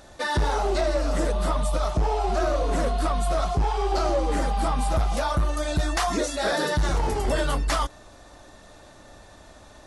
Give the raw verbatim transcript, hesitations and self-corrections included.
Here comes the, here comes the, here comes the. Y'all don't really want it now. When I'm coming.